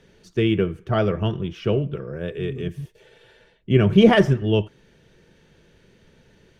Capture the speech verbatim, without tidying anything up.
state of Tyler Huntley's shoulder. If, you know, he hasn't looked